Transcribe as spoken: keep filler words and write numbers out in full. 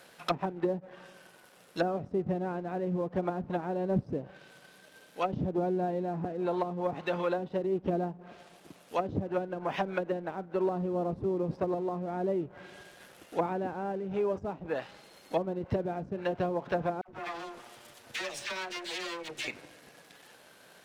وحمده لا أحصي ثناء عليه وكما أثنى على نفسه، وأشهد أن لا إله إلا الله وحده لا شريك له، وأشهد أن محمدا عبد الله ورسوله صلى الله عليه وعلى آله وصحبه ومن اتبع سنته واقتفى